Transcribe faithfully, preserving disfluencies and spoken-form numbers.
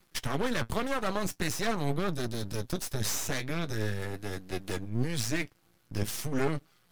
Je t'envoie la première demande spéciale, mon gars, de, de, de toute cette saga de, de, de, de musique de fou là.